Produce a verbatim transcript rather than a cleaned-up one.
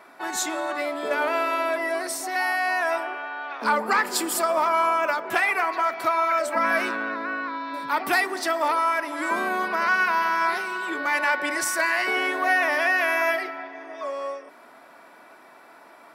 But you didn't love yourself. I rocked you so hard, I played all my cards right. I played with your heart and you might, you might not be the same way.